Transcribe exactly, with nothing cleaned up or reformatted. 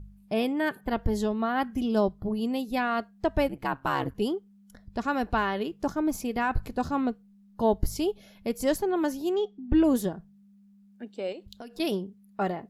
ένα τραπεζομάντιλο που είναι για τα παιδικά πάρτι. Το είχαμε πάρει, το είχαμε σιράπ και το είχαμε κόψει έτσι ώστε να μας γίνει μπλούζα. Οκ. Okay. Οκ, okay. Ωραία.